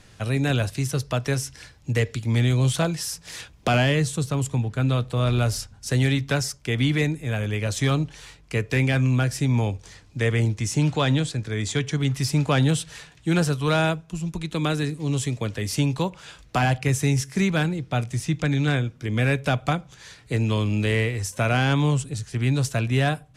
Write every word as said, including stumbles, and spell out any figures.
La reina de las fiestas patrias de Epigmenio González. Para esto estamos convocando a todas las señoritas que viven en la delegación, que tengan un máximo de veinticinco años, entre dieciocho y veinticinco años, y una estatura pues un poquito más de unos cincuenta y cinco, para que se inscriban y participen en una primera etapa en donde estaremos escribiendo hasta el día